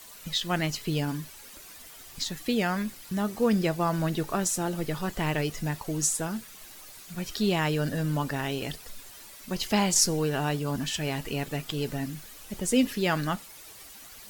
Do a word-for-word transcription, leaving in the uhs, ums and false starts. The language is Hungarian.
és van egy fiam. És a fiamnak gondja van mondjuk azzal, hogy a határait meghúzza, vagy kiálljon önmagáért, vagy felszólaljon a saját érdekében. Hát az én fiamnak